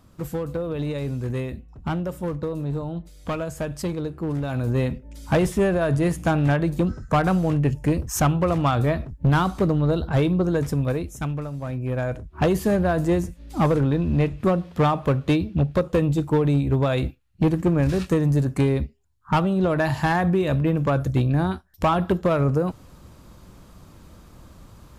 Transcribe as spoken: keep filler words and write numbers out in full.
ஒரு ஃபோட்டோ வெளியாயிருந்தது. அந்த ஃபோட்டோ மிகவும் பல சர்ச்சைகளுக்கு உள்ளானது. ஐஸ்வர்யா ராஜேஷ் தான் நடிக்கும் படம் ஒன்றிற்கு சம்பளமாக நாற்பது முதல் ஐம்பது லட்சம் வரை சம்பளம் வாங்குகிறார். ஐஸ்வர்யா ராஜேஷ் அவர்களின் நெட்வொர்க் ப்ராப்பர்ட்டி முப்பத்தஞ்சு கோடி ரூபாய் இருக்கும் என்று தெரிஞ்சிருக்கு. அவங்களோட ஹாபி அப்படின்னு பார்த்துட்டிங்கன்னா பாட்டு பாடுறதும்